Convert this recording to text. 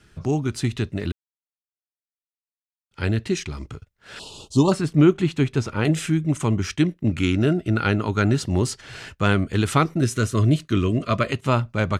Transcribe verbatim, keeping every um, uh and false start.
laborgezüchteten eine Tischlampe. Sowas ist möglich durch das Einfügen von bestimmten Genen in einen Organismus. Beim Elefanten ist das noch nicht gelungen, aber etwa bei Bakterien